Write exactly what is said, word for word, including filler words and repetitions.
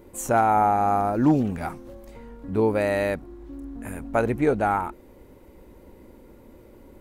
lunga, dove eh, Padre Pio dà